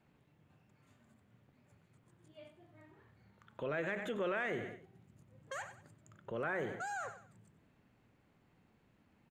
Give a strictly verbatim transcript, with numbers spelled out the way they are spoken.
কলাই খাচ্ছ? কলাই কলাই